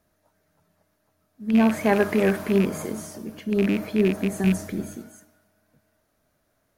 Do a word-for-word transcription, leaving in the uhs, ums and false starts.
Males have a pair of penises, which may be fused in some species.